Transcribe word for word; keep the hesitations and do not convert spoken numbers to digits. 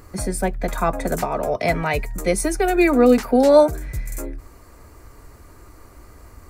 This is like the top to the bottle, and like this is gonna be really cool.